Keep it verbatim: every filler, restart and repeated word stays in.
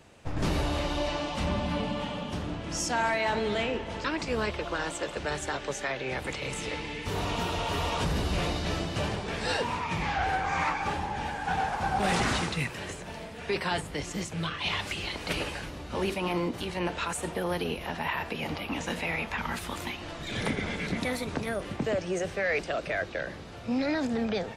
Sorry I'm late. How would you like a glass of the best apple cider you ever tasted? Why did you do this? Because this is my happy ending. Believing in even the possibility of a happy ending is a very powerful thing. He doesn't know that he's a fairy tale character. None of them do.